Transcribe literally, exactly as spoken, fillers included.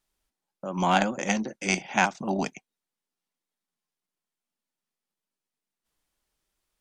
a mile and a half away.